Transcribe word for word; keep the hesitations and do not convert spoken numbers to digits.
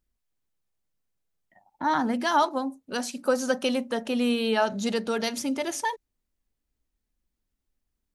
Ah, legal, bom. Eu acho que coisas daquele, daquele ah, diretor deve ser interessante.